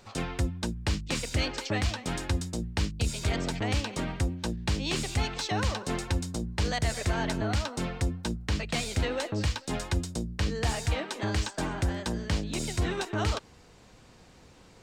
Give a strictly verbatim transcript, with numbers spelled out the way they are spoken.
You can paint a train, you can get some fame, you can make a show, let everybody know. But can you do it like gymnast style? You can do it all.